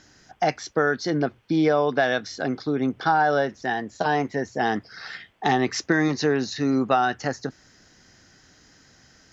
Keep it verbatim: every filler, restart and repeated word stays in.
experts in the field that have, including pilots and scientists and and experiencers who've uh, testified